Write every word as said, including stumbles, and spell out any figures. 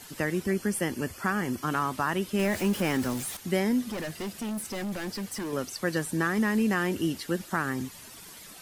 thirty-three percent with Prime on all body care and candles. Then get a fifteen stem bunch of tulips for just nine ninety-nine each with Prime.